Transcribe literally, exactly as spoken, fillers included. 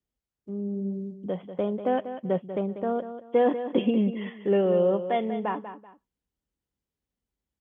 อืม The Stranger The Stranger Things หรือเป็นแบบ